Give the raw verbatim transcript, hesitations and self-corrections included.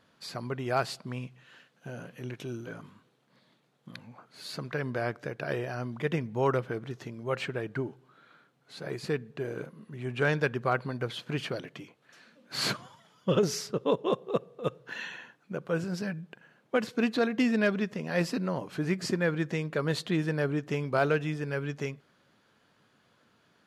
Somebody asked me uh, a little um, some time back that I am getting bored of everything. What should I do? So I said, uh, you join the department of spirituality. So, so the person said, but spirituality is in everything. I said, no, physics in everything, chemistry is in everything, biology is in everything.